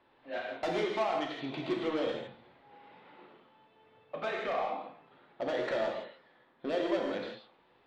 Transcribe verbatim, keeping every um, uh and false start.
Have you five if you can kick it through here? I bet you can't. I bet you can't. You know you won't, mate.